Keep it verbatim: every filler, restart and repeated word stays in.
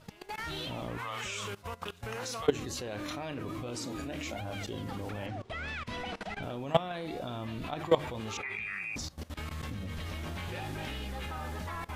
I suppose you could say a kind of a personal connection I have to him in a way. Uh, when I um, I grew up on the